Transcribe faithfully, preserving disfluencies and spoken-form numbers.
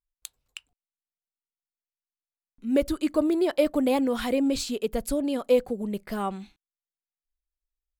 Mĩtu ikũmi nĩyo ĩkũneanwo harĩ mĩciĩ ĩtatũ nĩyo ĩkũgunĩka.